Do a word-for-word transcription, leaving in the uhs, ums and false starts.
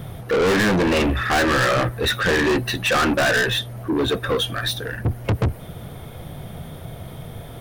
The origin of the name Hymera is credited to John Batters, who was a postmaster.